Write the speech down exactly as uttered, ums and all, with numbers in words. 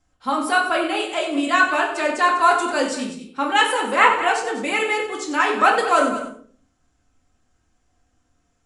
हम सब पहिने एहि मीरा पर चर्चा क चुकल छी। हमरा से वैह प्रश्न बेर बेर पूछनाइ बंद करू।